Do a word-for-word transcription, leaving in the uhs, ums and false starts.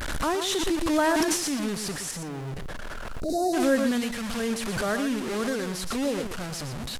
I should be glad to see you succeed, but I have heard many complaints regarding the order in school at present.